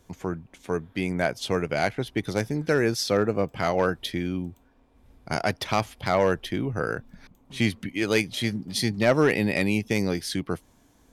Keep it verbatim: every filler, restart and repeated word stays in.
for for being that sort of actress, because I think there is sort of a power to a, a tough power to her. She's like she she's never in anything like super